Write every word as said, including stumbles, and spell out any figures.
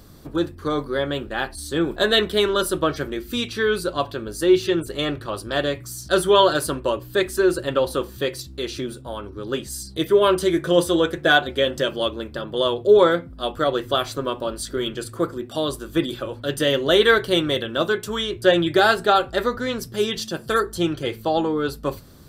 with programming that soon. And then Kane lists a bunch of new features, optimizations, and cosmetics, as well as some bug fixes and also fixed issues on release. If you want to take a closer look at that, again, devlog link down below, or I'll probably flash them up on screen, just quickly pause the video. A day later, Kane made another tweet saying, "You guys got Evergreen's page to thirteen K followers before